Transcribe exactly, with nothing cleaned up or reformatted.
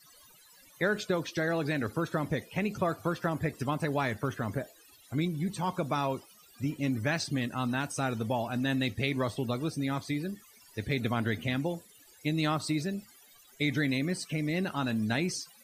Eric Stokes, Jair Alexander, first-round pick. Kenny Clark, first-round pick. Devontae Wyatt, first-round pick. I mean, you talk about the investment on that side of the ball. And then they paid Russell Douglas in the offseason. They paid Devondre Campbell in the offseason. Adrian Amos came in on a nice